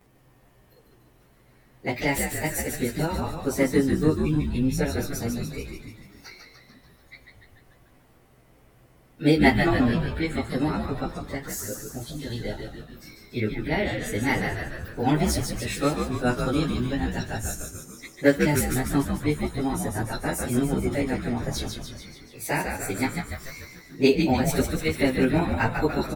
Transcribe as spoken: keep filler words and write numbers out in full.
La classe Saxe Expiator possède de nouveau une et une seule responsabilité. Mais maintenant, on est couplé fortement à Property Tax Config Reader. Et le couplage, c'est mal. Pour enlever ce couplage fort, on peut introduire une nouvelle interface. Notre classe est maintenant couplée fortement à cette interface et non aux détails d'implémentation. Et ça, c'est bien. Mais on reste couplé faiblement à Property